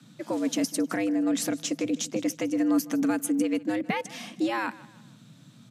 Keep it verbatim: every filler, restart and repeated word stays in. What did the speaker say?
части Украины ноль сорок четыре четыреста девяносто двадцать девять ноль пять. Я